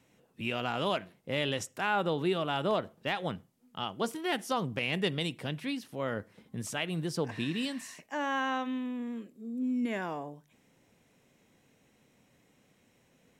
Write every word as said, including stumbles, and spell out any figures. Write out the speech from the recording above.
Violador. El Estado Violador. That one. Uh, wasn't that song banned in many countries for inciting disobedience? Um, no.